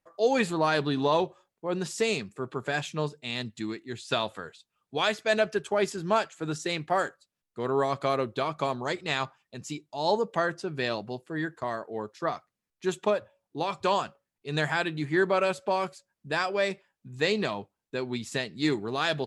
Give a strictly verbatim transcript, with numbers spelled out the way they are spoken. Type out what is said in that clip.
always reliably low or the same for professionals and do-it-yourselfers. Why spend up to twice as much for the same parts? Go to rock auto dot com right now and see all the parts available for your car or truck. Just put Locked On in their How Did You Hear About Us box. That way they know that we sent you. Reliable